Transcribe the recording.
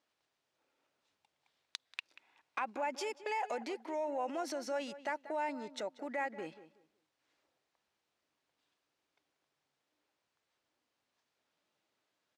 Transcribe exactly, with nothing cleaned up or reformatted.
Abɔadzi kple oɖikrowo wɔ mɔzɔzɔ yi takpoa Nyitsɔkuɖagbe.